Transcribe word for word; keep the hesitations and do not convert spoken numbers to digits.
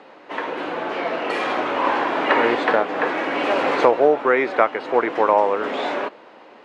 Braised duck. So whole braised duck is forty-four dollars.